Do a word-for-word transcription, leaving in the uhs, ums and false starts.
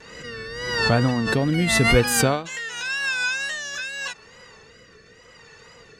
Bah non, une cornemuse, ça peut être ça.